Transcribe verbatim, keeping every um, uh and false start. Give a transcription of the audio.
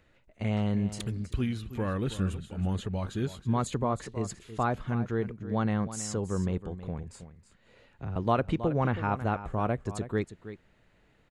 And, and please, for our listeners, a Monster Box is? Monster Box is five hundred one-ounce silver maple coins. Uh, a lot of people want to have that product. It's a great